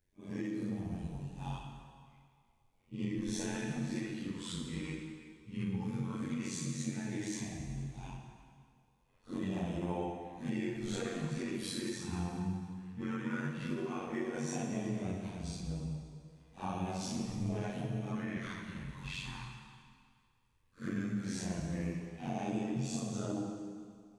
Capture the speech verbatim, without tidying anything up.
이 무사한 형제의 기록 속에 이 모든 것들이 생생하게 살아있다. 그리하여 그의 무사한 형제의 입술에서 나온 열렬한 기도와 외가 산양이 나타났으며 다만 성품과 영광을 갖게 할 것이다. 그는 그 사람을 하나님의 선자로